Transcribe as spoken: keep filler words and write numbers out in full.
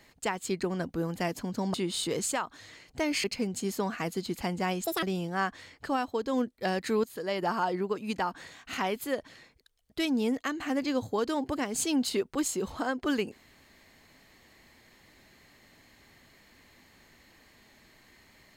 假期中呢，不用再匆匆去学校，但是趁机送孩子去参加一些夏令营啊、课外活动，呃，诸如此类的哈。如果遇到孩子对您安排的这个活动不感兴趣、不喜欢、不领，